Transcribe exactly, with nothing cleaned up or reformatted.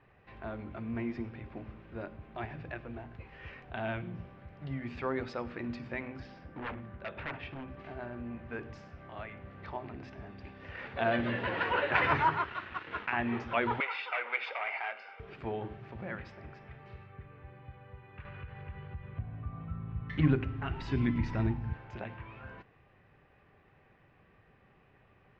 um, amazing people that I have ever met. Um, you throw yourself into things with a passion um, that I can't understand. Um, and I wish, I wish I had for, for various things. You look absolutely stunning today.